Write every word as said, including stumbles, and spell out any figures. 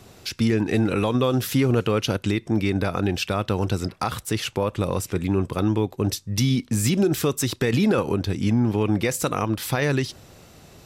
Spielen in London. vierhundert deutsche Athleten gehen da an den Start. Darunter sind achtzig Sportler aus Berlin und Brandenburg. Und die siebenundvierzig Berliner unter ihnen wurden gestern Abend feierlich